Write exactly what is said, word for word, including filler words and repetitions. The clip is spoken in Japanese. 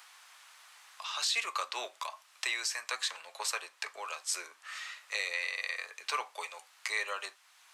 走るかどうかっていう選択肢も残されておらず、えー、トロッコに乗っけられ